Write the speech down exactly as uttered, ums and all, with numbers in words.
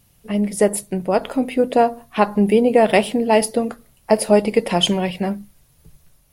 Eingesetzten Bordcomputer hatten weniger Rechenleistung als heutige Taschenrechner.